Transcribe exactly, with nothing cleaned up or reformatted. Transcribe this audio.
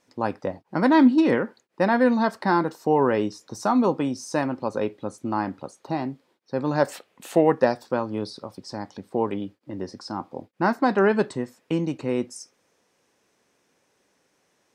like that. And when I'm here, then I will have counted four rays. The sum will be seven plus eight plus nine plus ten. So I will have four depth values of exactly forty in this example. Now if my derivative indicates